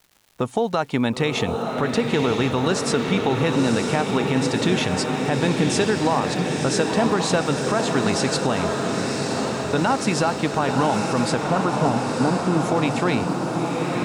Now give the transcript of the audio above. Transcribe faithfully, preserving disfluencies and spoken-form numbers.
The full documentation, particularly the lists of people hidden in the Catholic institutions, had been considered lost, a September seventh press release explained. The Nazis occupied Rome from September tenth, nineteen forty-three,